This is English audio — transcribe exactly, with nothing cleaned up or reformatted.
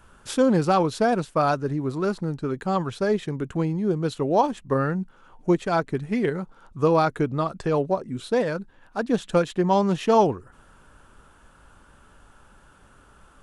Soon as I was satisfied that he was listening to the conversation between you and Mister Washburn, which I could hear, though I could not tell what you said, I just touched him on the shoulder.